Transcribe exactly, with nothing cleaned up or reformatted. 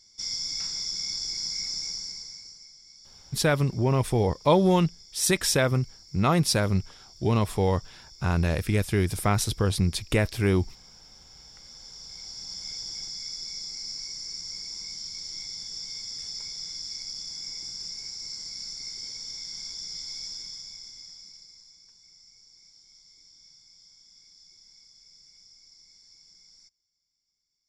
seven one oh four oh one six seven nine seven one oh four, and uh, if you get through, the fastest person to get through